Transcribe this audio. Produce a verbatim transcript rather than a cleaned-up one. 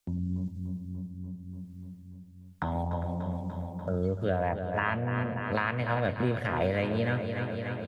อ๋อเออเผื่อแบบร้านร้านร้านให้เขาแบบรีบขายอะไรอย่างนี้เนาะ